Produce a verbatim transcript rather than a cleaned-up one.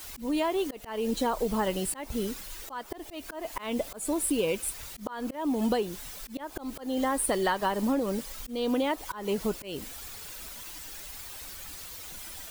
भुयारी गटारींच्या उभारणीसाठी Phatarphekar and associates Bandra Mumbai या कंपनीला सल्लागार म्हणून नेमण्यात आले होते।